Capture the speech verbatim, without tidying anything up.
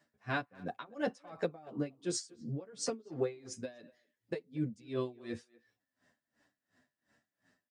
happened. I want to talk about like just what are some of the ways that that you deal with